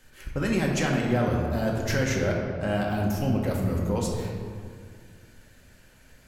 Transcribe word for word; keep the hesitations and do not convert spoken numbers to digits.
But then you had Janet Yellen, uh, the Treasurer uh, and former Governor, of course.